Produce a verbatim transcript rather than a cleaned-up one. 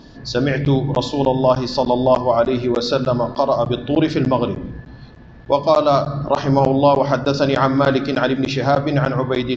سمعت رسول الله صلى الله عليه وسلم قرأ بالطور في المغرب. وقال رحمه الله: وحدثني عن مالك عن ابن شهاب عن عبيد